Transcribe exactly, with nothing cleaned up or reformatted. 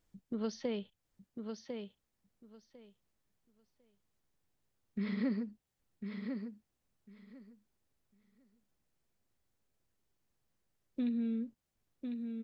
Você, você, você, você. Uhum, uhum.